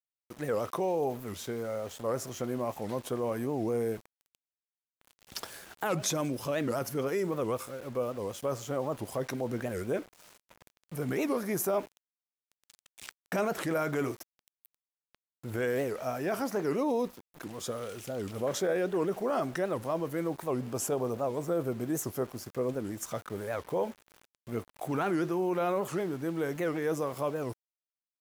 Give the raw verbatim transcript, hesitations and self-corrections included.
ליעקב, של העשר שנים האחרונות שלו היו עד שם הוא חי מעט ורעים, אבל שבע עשרה שנים האחרונות הוא חי כמו בגן עדן, ומאידך גיסא, כאן מתחילה הגלות. והיחס לגלות, כמו שזה דבר שהיה ידוע לכולם, כן, אברהם אבינו כבר התבשר בדבר הזה, ובלי ספק הוא סיפר את זה ליצחק וליעקב, וכולם ידעו לאן הולכים, יודעים לגר יהיה זרעך בארץ